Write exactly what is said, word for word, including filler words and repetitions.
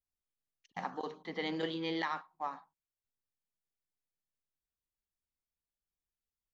a volte tenendoli nell'acqua.